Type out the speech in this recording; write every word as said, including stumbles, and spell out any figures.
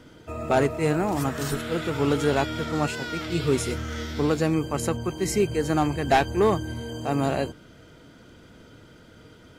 বাড়িতে এনো ওনাকে জিজ্ঞেস করে, তো বললো যে রাত্রে তোমার সাথে কি হয়েছে? বললো যে আমি প্রস্রাব করতেছি, কে যেন আমাকে ডাকলো, আমি